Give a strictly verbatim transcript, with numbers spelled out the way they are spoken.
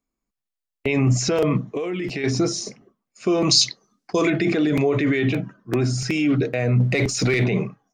In some early cases, films politically motivated received an X rating.